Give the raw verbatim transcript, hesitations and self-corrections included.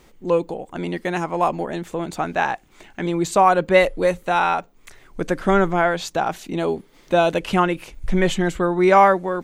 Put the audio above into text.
local. I mean, you're going to have a lot more influence on that. I mean, we saw it a bit with uh, with the coronavirus stuff. You know, the the county commissioners where we are were